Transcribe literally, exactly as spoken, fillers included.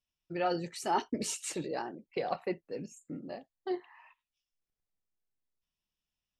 Biraz yükselmiştir yani kıyafetler üstünde.